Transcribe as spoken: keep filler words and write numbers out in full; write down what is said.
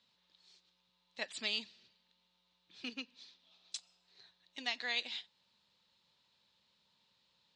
That's me. Isn't that great?